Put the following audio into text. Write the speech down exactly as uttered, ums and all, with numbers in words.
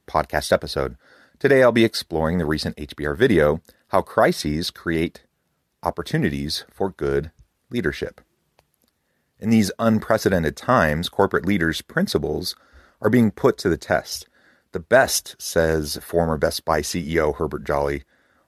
podcast episode. Today I'll be exploring the recent H B R video, How Crises Create Opportunities for Good Leadership. In these unprecedented times, corporate leaders' principles are being put to the test. The best, says former Best Buy C E O Herbert Jolly,